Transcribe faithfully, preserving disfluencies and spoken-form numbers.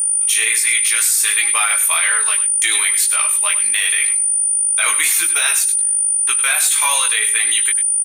Jay-Z just sitting by a fire, like doing stuff, like knitting. That would be the best, the best holiday thing you could...